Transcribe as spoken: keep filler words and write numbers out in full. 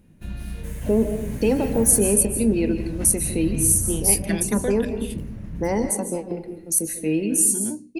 com, tendo a consciência primeiro do que você fez, Isso, né? que é muito sabendo, importante. Né? Sabendo o que você fez. Uhum. E